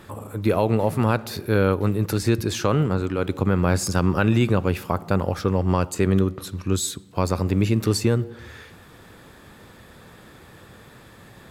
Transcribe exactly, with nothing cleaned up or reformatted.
die Augen offen hat äh, und interessiert ist schon. Also die Leute kommen ja meistens, haben ein Anliegen, aber ich frage dann auch schon noch mal zehn Minuten zum Schluss ein paar Sachen, die mich interessieren.